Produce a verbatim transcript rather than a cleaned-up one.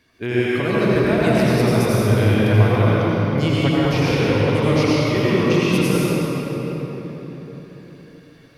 Kolejne pytanie związane z tym tematem, nie tak pośrednio, ponieważ wielu ludzi